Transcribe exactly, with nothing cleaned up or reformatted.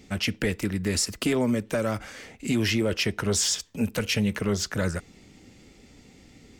znači pet ili deset kilometara i uživat će kroz trčanje kroz grad.